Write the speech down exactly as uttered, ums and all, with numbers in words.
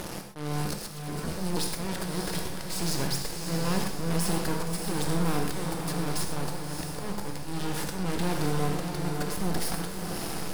Ir skaidrs, ka nepieciešams izvērst. Vienlaik mēs arī kā kultūras domājam, ka cilvēks kā ir tomēr jādomā, ka tas notiks.